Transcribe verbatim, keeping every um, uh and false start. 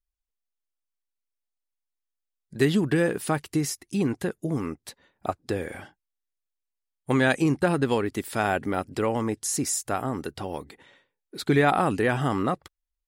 Det gjorde faktiskt inte ont att dö. Om jag inte hade varit i färd med att dra mitt sista andetag skulle jag aldrig ha hamnat